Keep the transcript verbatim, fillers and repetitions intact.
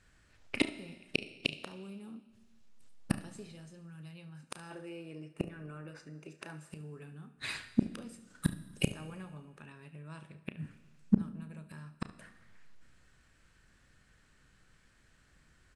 Creo que eh, está bueno, capaz si llegas a hacer un horario más tarde y el destino no lo sentís tan seguro, ¿no? Después está bueno como para ver el barrio, pero no, no creo que haga falta.